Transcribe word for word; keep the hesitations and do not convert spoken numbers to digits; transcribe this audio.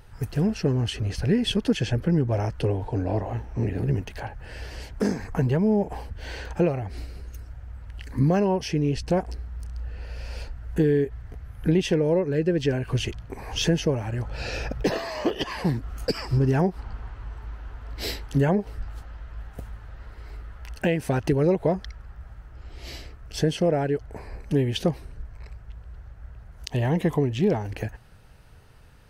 Mettiamolo sulla mano sinistra. Lì sotto c'è sempre il mio barattolo con l'oro, eh? Non mi devo dimenticare. Andiamo, allora, mano sinistra, eh, lì c'è l'oro, lei deve girare così, senso orario. Vediamo, andiamo, e infatti guardalo qua, senso orario, hai visto? E anche come gira anche.